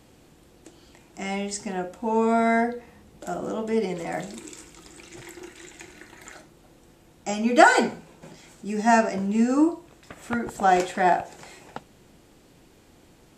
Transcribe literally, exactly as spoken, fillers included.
And I'm just going to pour a little bit in there. And you're done. You have a new fruit fly trap.